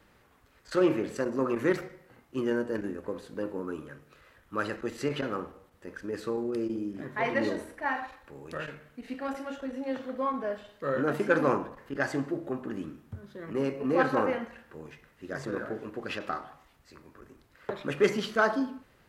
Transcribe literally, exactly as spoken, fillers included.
Só inverte, sendo logo inverte, ainda não tem dúvida, come-se bem com a bainha. Mas já depois de seco já não. Tem que comer só e... Aí deixa secar. Pois. E ficam assim umas coisinhas redondas. Pois. Não fica redondo, fica assim um pouco compridinho. Nem, nem redondo. Pois, fica assim um pouco, um pouco achatado. Assim compridinho. Mas pensa isto está aqui.